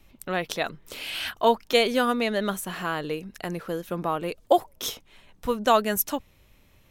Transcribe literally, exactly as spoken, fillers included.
Verkligen. Och eh, jag har med mig massa härlig energi från Bali. Och på dagens topp